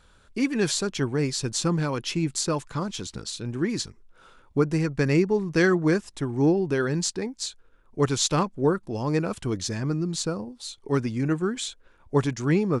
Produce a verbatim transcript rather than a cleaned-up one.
Even if such a race had somehow achieved self-consciousness and reason, would they have been able therewith to rule their instincts, or to stop work long enough to examine themselves, or the universe, or to dream of